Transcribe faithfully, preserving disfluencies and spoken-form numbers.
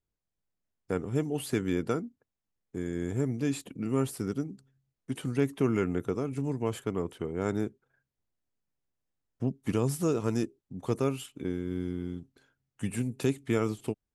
Yani hem o seviyeden e, hem de işte üniversitelerin bütün rektörlerine kadar Cumhurbaşkanı atıyor. Yani bu biraz da hani bu kadar e, gücün tek bir yerde